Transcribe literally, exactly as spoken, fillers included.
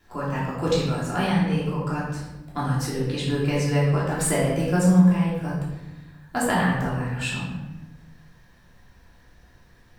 Pakolták a kocsiba az ajándékokat, a nagyszülők is bőkezűek voltak, szeretik az unokáikat, aztán állt a városon.